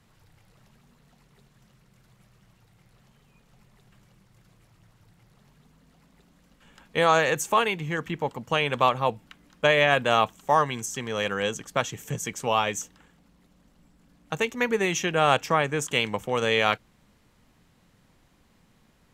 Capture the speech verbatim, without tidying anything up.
You know, it's funny to hear people complain about how bad uh, Farming Simulator is, especially physics-wise. I think maybe they should uh, try this game before they uh,